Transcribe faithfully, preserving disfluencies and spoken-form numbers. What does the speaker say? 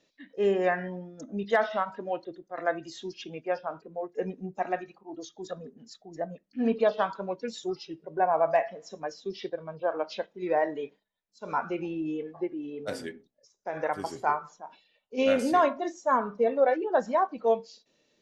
E, mm, mi piace anche molto, tu parlavi di sushi, mi piace anche molto, eh, mi- parlavi di crudo, scusami, scusami, mi piace anche molto il sushi, il problema, vabbè, che insomma il sushi per mangiarlo a certi livelli, insomma, devi, devi, Eh mm, sì, spendere sì, sì, sì. abbastanza. E, Eh no, sì. interessante, allora io l'asiatico.